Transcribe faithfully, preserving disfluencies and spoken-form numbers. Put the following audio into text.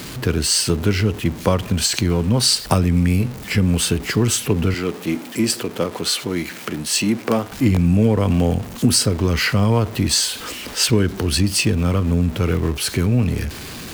interes zadržati partnerski odnos, ali mi ćemo se čvrsto držati isto tako svojih principa i moramo usaglašavati svoje pozicije naravno unutar Europske unije.